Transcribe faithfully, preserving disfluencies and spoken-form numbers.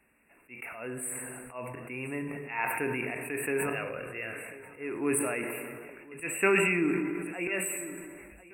because of the demon after the exorcism. That was, yeah. It was like, it just shows you, I guess,